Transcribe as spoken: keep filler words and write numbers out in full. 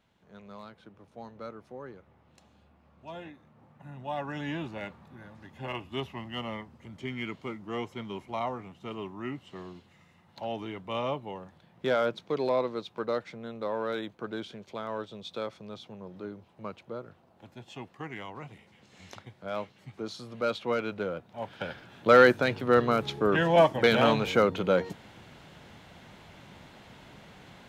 and they'll actually perform better for you. Why, why really is that? You know, because this one's going to continue to put growth into the flowers instead of the roots, or all the above, or? Yeah, it's put a lot of its production into already producing flowers and stuff, and this one will do much better. But that's so pretty already. Well, this is the best way to do it. Okay. Larry, thank you very much for You're welcome, being John. on the show today.